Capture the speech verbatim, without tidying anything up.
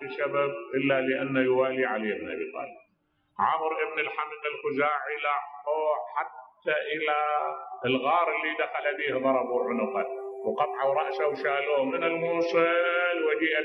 شباب إلا لأنه يوالي علي بن أبي طالب. عمرو بن الحمد الخزاعي لاحقوه حتى إلى الغار اللي دخل به ضربوا عنقه وقطعوا رأسه وشالوه من الموصل وجيء